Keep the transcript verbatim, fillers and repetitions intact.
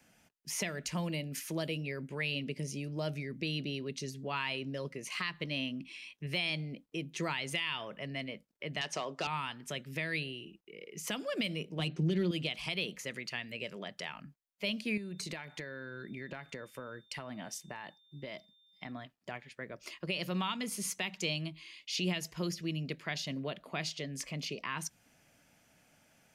serotonin flooding your brain because you love your baby, which is why milk is happening, then it dries out and then it that's all gone. It's like very, some women like literally get headaches every time they get a letdown. Thank you to Doctor your doctor for telling us that bit, Emily, Doctor Sprago. Okay, if a mom is suspecting she has post-weaning depression, what questions can she ask